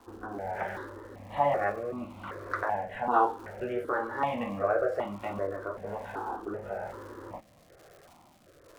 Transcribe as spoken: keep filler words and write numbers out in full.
ถ้าอย่างนั้นทางเรารีฟันให้ หนึ่งร้อยเปอร์เซ็นต์ เต็มเลยนะครับคุณลูกค้าคุณลูกค้า